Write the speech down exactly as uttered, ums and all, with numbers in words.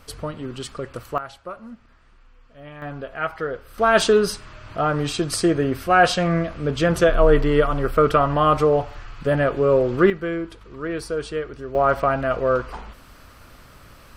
At this point, you would just click the flash button, and after it flashes, um, you should see the flashing magenta L E D on your Photon module. Then it will reboot, reassociate with your Wi-Fi network,